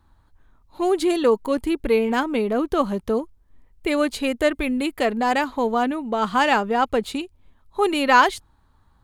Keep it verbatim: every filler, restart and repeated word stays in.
હું જે લોકોથી પ્રેરણા મેળવતો હતો, તેઓ છેતરપિંડી કરનારા હોવાનું બહાર આવ્યા પછી હું નિરાશ